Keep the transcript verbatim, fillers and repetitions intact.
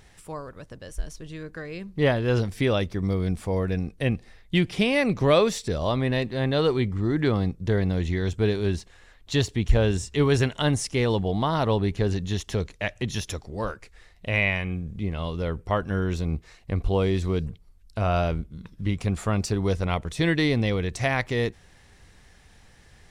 forward with the business. Would you agree? Yeah, it doesn't feel like you're moving forward, and and you can grow still. I mean, I, I know that we grew doing during those years, but it was just because it was an unscalable model because it just took it just took work, and you know their partners and employees would uh, be confronted with an opportunity and they would attack it.